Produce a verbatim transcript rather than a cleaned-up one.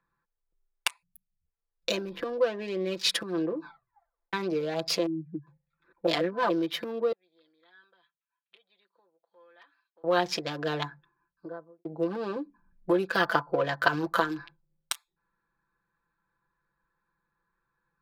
Emicungwa ebiri n'ekitundu langi eya kyenvu. Eyaliwo emicungwa ebiri emiramba gyo giriko obukoola obwa kiragala nga buli gumu guliko akakoola kamu kamu.